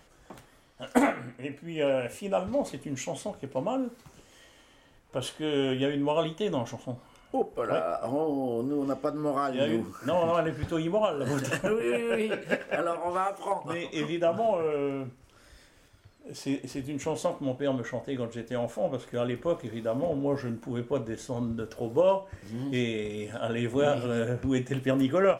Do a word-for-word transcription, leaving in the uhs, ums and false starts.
Et puis euh, finalement, c'est une chanson qui est pas mal, parce qu'il y a une moralité dans la chanson. Oh là, ouais. Oh, nous on n'a pas de morale. Nous. Eu... Non, non, elle est plutôt immorale. La oui, oui, oui. Alors on va apprendre. Mais évidemment, euh, c'est une chanson que mon père me chantait quand j'étais enfant, parce qu'à l'époque, évidemment, moi je ne pouvais pas descendre de trop bas mmh. et aller voir mmh. euh, où était le Père Nicolas.